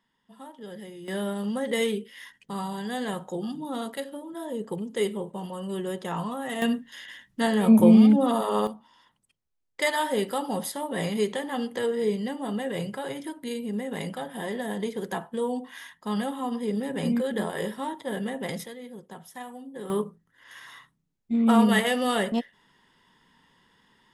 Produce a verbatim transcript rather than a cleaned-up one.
Hết rồi thì ờ, mới đi. Ờ, nên là cũng ờ, cái hướng đó thì cũng tùy thuộc vào mọi người lựa chọn đó em. Nên là Ừ, ừ. cũng ờ, cái đó thì có một số bạn thì tới năm tư thì nếu mà mấy bạn có ý thức riêng thì mấy bạn có thể là đi thực tập luôn. Còn nếu không thì mấy bạn cứ Ừ, đợi hết rồi mấy bạn sẽ đi thực tập sau cũng được. ừ. Ờ mà em ơi, Nghe